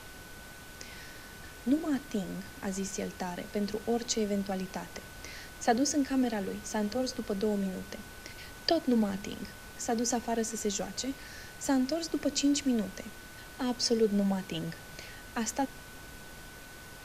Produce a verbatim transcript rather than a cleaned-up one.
Nu mă ating, a zis el tare, pentru orice eventualitate. S-a dus în camera lui, s-a întors după două minute. Tot nu mă ating. S-a dus afară să se joace, s-a întors după cinci minute. Absolut nu mă ating. A stat